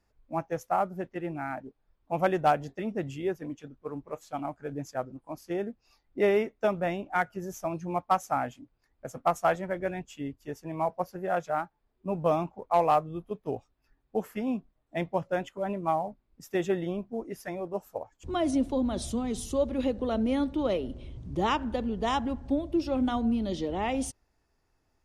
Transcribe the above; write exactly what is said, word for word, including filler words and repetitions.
um atestado veterinário com validade de trinta dias, emitido por um profissional credenciado no Conselho, e aí também a aquisição de uma passagem. Essa passagem vai garantir que esse animal possa viajar no banco ao lado do tutor. Por fim, é importante que o animal esteja limpo e sem odor forte. Mais informações sobre o regulamento em w w w ponto jornal minas gerais